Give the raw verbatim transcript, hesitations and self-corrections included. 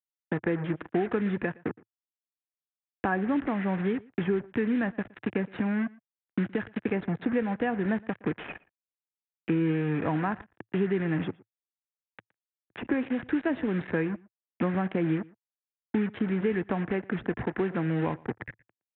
Ça peut être du pro comme du perso. Par exemple, en janvier, j'ai obtenu ma certification, une certification supplémentaire de Master Coach. Et en mars, j'ai déménagé. Tu peux écrire tout ça sur une feuille, dans un cahier, ou utiliser le template que je te propose dans mon workbook.